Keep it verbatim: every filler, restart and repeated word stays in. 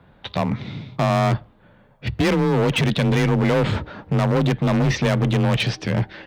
там э, в первую очередь Андрей Рублев наводит на мысли об одиночестве.